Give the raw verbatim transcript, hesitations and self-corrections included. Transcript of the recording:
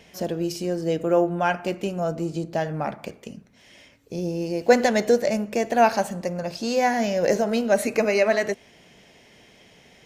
servicios de growth marketing o digital marketing. Y cuéntame tú, ¿en qué trabajas en tecnología? Es domingo, así que me llama la atención.